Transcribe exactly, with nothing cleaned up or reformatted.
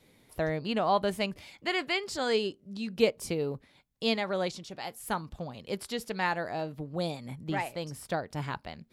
or, you know, all those things that eventually you get to in a relationship at some point. It's just a matter of when these right. things start to happen.